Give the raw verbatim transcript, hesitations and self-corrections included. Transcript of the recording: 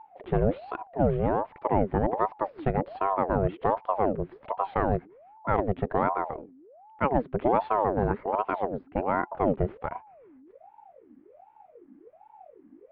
Czeluście to użyją, w której zaledwie spostrzegać się dawały szczątki zębów strypiszałych, barwy czekoladowej. Tak rozpoczyna się nowela Henryka Rzewuskiego, Dentysta.